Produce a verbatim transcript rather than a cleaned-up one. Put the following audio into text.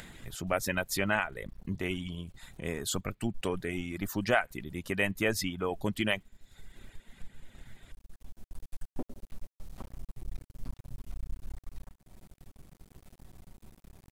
su base nazionale, dei, eh, soprattutto dei rifugiati, dei richiedenti asilo, continua a